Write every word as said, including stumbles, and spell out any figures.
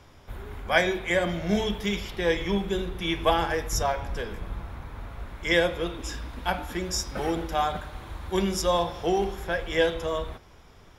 weil er mutig der Jugend die Wahrheit sagte. Er wird ab Pfingstmontag unser hochverehrter